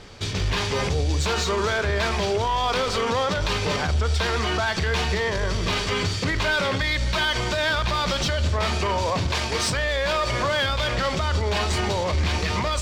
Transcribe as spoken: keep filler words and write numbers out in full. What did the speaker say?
The hoses are ready and the water's running. We'll have to turn back again. We better meet back there by the church front door. We'll say a prayer, then come back once more. It must